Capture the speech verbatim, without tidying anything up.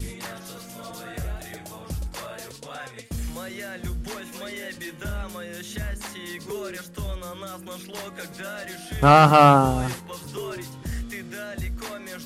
меня что снова я тревожу твою память. Моя любовь, моя беда, мое счастье и горе, что на нас нашло, когда решили ага. повздорить. Ты далеко между